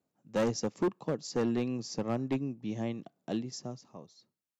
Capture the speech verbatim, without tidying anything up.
there is a food court selling Serunding behind Alisa's house